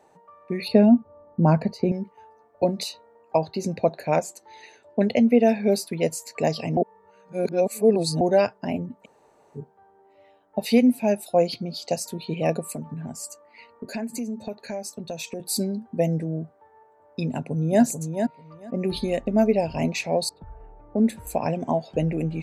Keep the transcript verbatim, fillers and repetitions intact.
Bücher, Marketing und auch diesen Podcast. Und entweder hörst du jetzt gleich ein oder ein. Auf jeden Fall freue ich mich, dass du hierher gefunden hast. Du kannst diesen Podcast unterstützen, wenn du ihn abonnierst, wenn du hier immer wieder reinschaust und vor allem auch, wenn du in die